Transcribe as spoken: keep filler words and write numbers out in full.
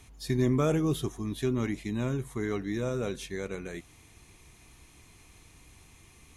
Sin embargo, su función original fue olvidada al llegar a la isla.